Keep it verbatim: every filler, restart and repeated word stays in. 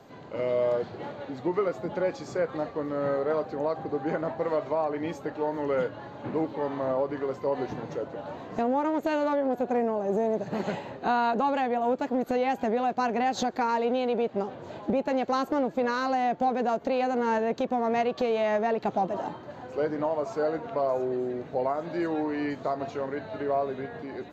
Izgubile ste treći set nakon relativno lako dobijena prva dva, ali niste klonule duhom, odigrale ste odlično u četvrtom. Jel moramo sve da dobijemo sa tri nula, izvinite. Dobra je bila utakmica, jeste, bilo je par grešaka, ali nije ni bitno. Bitan je plasman u finale, pobjeda od tri jedan nad ekipom Amerike je velika pobjeda. Sledi nova selidba u Holandiju i tamo će vam rivali biti